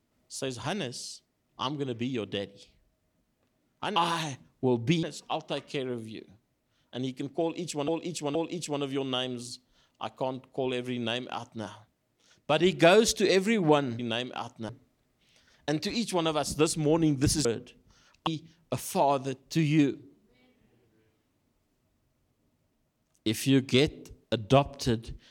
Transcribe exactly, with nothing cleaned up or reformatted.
says, Hannes, I'm going to be your daddy. And I will be, I'll take care of you. And he can call each one, all each one, all each one of your names. I can't call every name out now. But he goes to every one name out now. And to each one of us this morning, this is word. Be a father to you. If you get adopted,